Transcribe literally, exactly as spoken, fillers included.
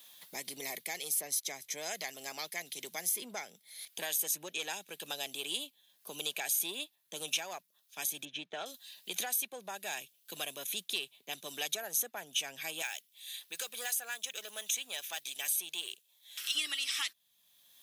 bagi melahirkan insan sejahtera dan mengamalkan kehidupan seimbang. Teras tersebut ialah perkembangan diri, komunikasi, tanggungjawab, fasi digital, literasi pelbagai, kemahiran berfikir dan pembelajaran sepanjang hayat. Berikut penjelasan lanjut oleh Menterinya Fadlina Siddiq. Ingin melihat